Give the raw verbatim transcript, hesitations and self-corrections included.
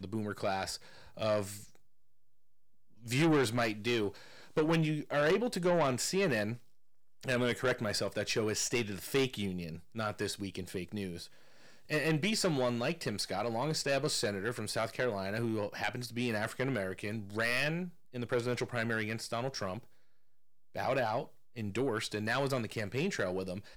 the boomer class of viewers might do. But when you are able to go on C N N, and I'm going to correct myself, that show is State of the Fake Union, not This Week in Fake News, and, and be someone like Tim Scott, a long-established senator from South Carolina who happens to be an African-American, ran in the presidential primary against Donald Trump, bowed out, endorsed, and now is on the campaign trail with him.